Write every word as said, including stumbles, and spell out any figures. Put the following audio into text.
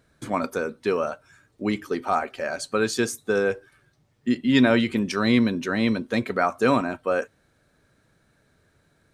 wanted to do a weekly podcast, but it's just the, you, you know, you can dream and dream and think about doing it, but